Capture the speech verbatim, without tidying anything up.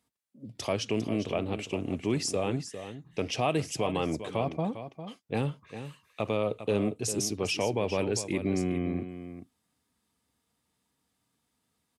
drei Stunden, dreieinhalb Stunden durch sein, dann schade ich zwar meinem Körper, ja, aber ähm, es ist überschaubar, weil es eben